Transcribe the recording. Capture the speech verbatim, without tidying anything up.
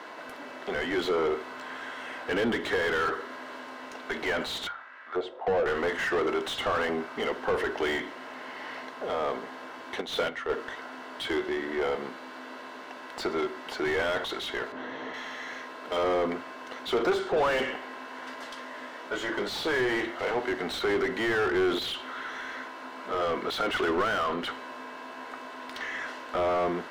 you know, use a an indicator against this part and make sure that it's turning, you know, perfectly um, concentric to the um, to the to the axis here. Um, so at this point, as you can see, I hope you can see, the gear is um, essentially round. Um,